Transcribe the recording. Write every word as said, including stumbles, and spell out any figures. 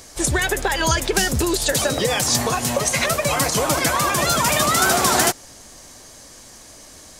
This rapid bite will like give it a boost or something. Yes. What? What's happening?